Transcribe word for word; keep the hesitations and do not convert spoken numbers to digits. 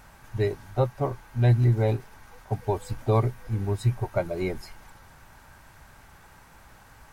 de doctor Leslie Bell, compositor y músico canadiense.